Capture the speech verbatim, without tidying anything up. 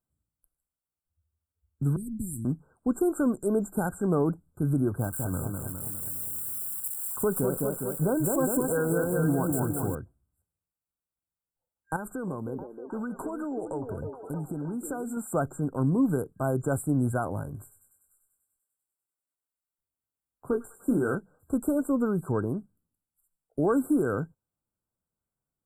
The red button will change from image capture mode to video capture mode. Click it, then select the area you want to record. After a moment, the recorder will open, and you can resize the selection or move it by adjusting these outlines. Click here to cancel the recording, or here